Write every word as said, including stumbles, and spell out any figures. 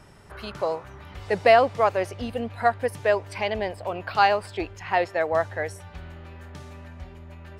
people. The Bell brothers even purpose-built tenements on Kyle Street to house their workers.